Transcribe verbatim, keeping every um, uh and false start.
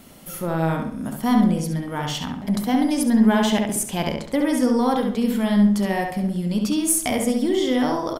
Um, feminism in Russia. And feminism in Russia is scattered. There is a lot of different uh, communities. As a usual,